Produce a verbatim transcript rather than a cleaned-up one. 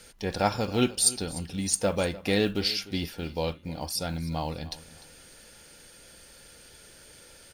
Der Drache rülpste und ließ dabei gelbe Schwefelwolken aus seinem Maul entweichen.